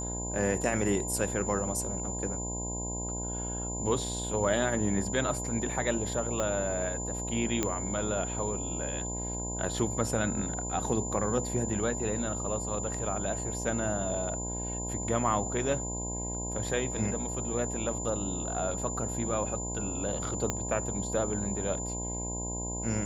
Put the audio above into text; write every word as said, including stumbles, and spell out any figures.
آه تعمل ايه؟ تسافر بره مثلا او كده؟ بص، هو يعني نسبيا اصلا دي الحاجه اللي شاغله تفكيري، وعمال احاول آه، اشوف مثلا اخد القرارات فيها دلوقتي، لان انا خلاص هو داخل على اخر سنه في الجامعه وكده. فشايف ان ده مم. المفروض الوقت اللي افضل افكر فيه بقى، واحط الخطط بتاعه المستقبل من دلوقتي. مم.